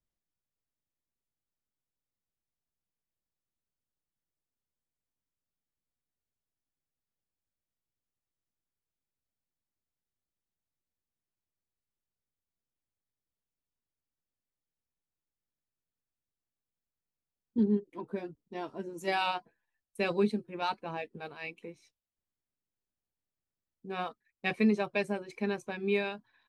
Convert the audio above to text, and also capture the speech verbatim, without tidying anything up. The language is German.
Mhm, okay, ja, also sehr, sehr ruhig und privat gehalten dann eigentlich. Ja, ja, finde ich auch besser. Also ich kenne das bei mir.